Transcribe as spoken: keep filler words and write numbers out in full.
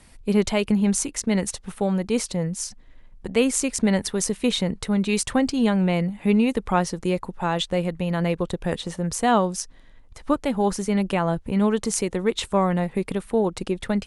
It had taken him six minutes to perform the distance, but these six minutes were sufficient to induce twenty young men who knew the price of the equipage they had been unable to purchase themselves to put their horses in a gallop in order to see the rich foreigner who could afford to give twenty